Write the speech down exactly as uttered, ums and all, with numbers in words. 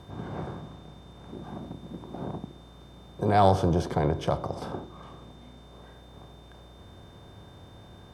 And Allison just kind of chuckled.